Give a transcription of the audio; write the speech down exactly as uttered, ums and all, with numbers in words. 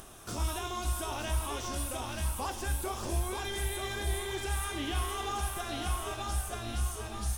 خانم سهر عاشورا واسه تو خون میریزم یا وطن یا وطن